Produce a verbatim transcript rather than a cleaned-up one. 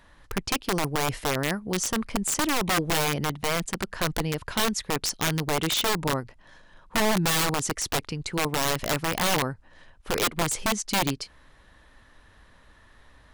particular wayfarer was some considerable way in advance of a company of conscripts on the way to Cherbourg, where the mayor was expecting to arrive every hour, for it was his duty to